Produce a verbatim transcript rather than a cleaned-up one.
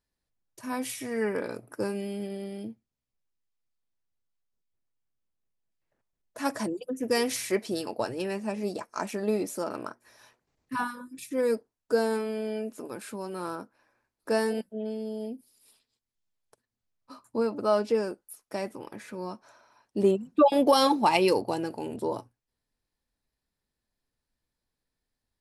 它是跟它肯定是跟食品有关的，因为它是牙是绿色的嘛。它是跟怎么说呢？跟我也不知道这个该怎么说，临终关怀有关的工作。